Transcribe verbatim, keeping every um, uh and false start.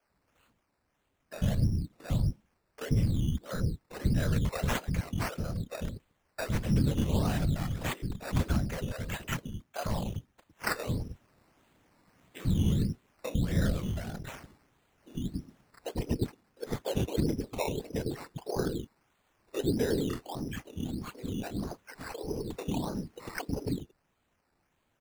and then, you know, bringing or putting their request and account set up. But as an individual, I have not received, I did not get that attention at all. So, if we're aware of that, I think it's especially difficult to get support with their dysfunction and things that are actual the more discipline.